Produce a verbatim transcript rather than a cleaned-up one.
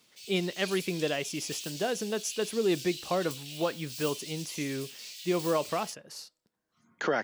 in everything that I C System does. And that's that's really a big part of what you've built into the overall process. Correct.